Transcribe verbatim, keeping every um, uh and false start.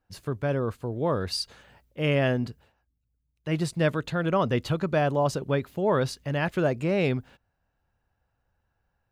for better or for worse. And they just never turned it on. They took a bad loss at Wake Forest, and after that game,